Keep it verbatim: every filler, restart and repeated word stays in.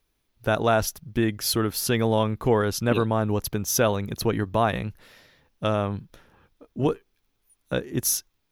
that last big sort of sing-along chorus, never yeah. mind what's been selling, it's what you're buying. Um, what uh, it's